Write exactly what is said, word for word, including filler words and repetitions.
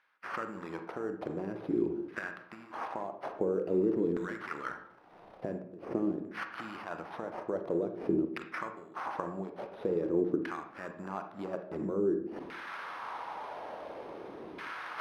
Suddenly occurred to Matthew that these thoughts were a little irregular, and besides, he had a fresh recollection of the troubles from which Fayette Overtop had not yet emerged.